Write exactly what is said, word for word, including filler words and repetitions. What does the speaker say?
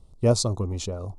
Yes, Uncle Michel.